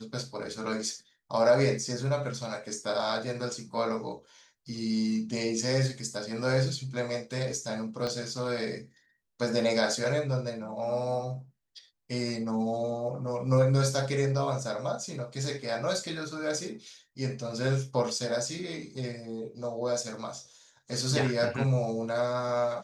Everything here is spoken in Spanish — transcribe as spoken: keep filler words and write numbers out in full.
pues por eso lo dice. Ahora bien, si es una persona que está yendo al psicólogo y te dice eso y que está haciendo eso, simplemente está en un proceso de, pues, de negación en donde no, eh, no, no, no, no está queriendo avanzar más, sino que se queda, no, es que yo soy así y entonces por ser así, eh, no voy a hacer más. Eso Ya. sería Ujú. como una,